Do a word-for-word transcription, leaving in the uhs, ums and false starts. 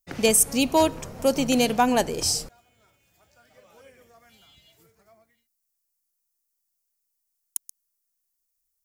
Desk report, প্রতিদিনের বাংলাদেশ।